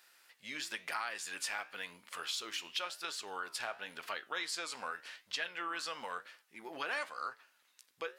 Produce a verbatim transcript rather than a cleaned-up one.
use the guise that it's happening for social justice, or it's happening to fight racism or genderism or whatever. But